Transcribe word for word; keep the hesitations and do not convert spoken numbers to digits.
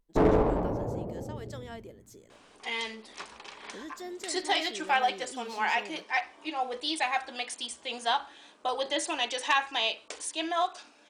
这就把它当成是一个稍微重要一点的节了。And to tell you the truth, I like this one more. I could, I, you know, with these I have to mix these things up, but with this one I just have my skim milk